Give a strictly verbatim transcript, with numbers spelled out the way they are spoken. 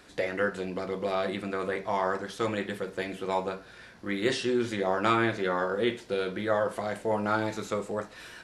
standards and blah blah blah, even though they are. There's so many different things with all the reissues, the R nines, the R eights, the B R five forty-nines and so forth.